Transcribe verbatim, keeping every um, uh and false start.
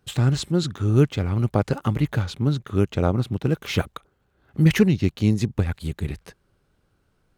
ہندوستانس منٛز گٲڑۍ چلاونہٕ پتہٕ امریکہس منٛز گٲڑۍ چلاونس متعلق شک ۔ مےٚ چھنہٕ یقین ز بہٕ ہیکہٕ یہ کٔرتھ ۔